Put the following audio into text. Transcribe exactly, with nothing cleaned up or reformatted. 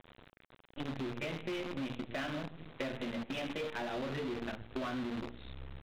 insurgente mexicano perteneciente a la Orden de San Juan de Dios.